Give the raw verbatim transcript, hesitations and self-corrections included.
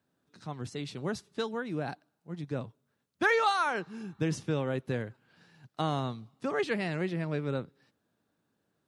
conversation. Where's Phil? Where are you at? Where'd you go? There you are. There's Phil right there. Um, Phil, raise your hand. Raise your hand. Wave it up.